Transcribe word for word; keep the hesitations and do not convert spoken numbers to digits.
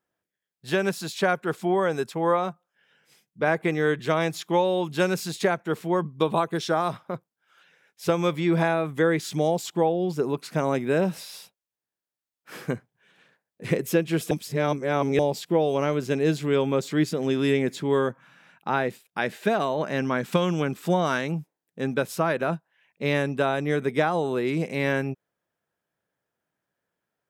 Genesis chapter four in the Torah, back in your giant scroll, Genesis chapter four, Bavakashah. Some of you have very small scrolls. It looks kind of like this. It's interesting. Small scroll. When I was in Israel most recently leading a tour, I, I fell and my phone went flying in Bethsaida and uh, near the Galilee, and